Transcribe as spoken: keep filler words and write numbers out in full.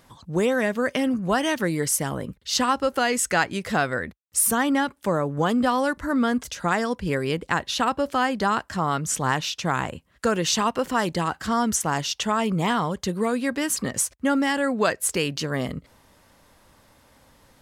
Wherever and whatever you're selling, Shopify's got you covered. Sign up for a one dollar per month trial period at shopify.com slash try. Go to shopify.com slash try now to grow your business, no matter what stage you're in.